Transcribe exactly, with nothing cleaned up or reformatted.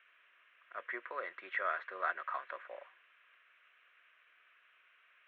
A pupil and teacher are still unaccounted for.